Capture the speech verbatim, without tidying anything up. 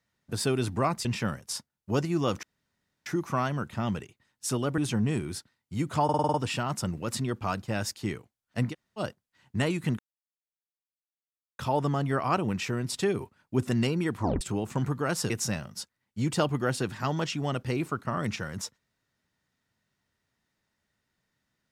Episode is brought to Insurance. Whether you love true crime or comedy, celebrities or news, you call all the shots on what's in your podcast queue. And guess what? Now you can call them on your auto insurance too with the Name Your Price tool from Progressive. It sounds. You tell Progressive how much you want to pay for car insurance,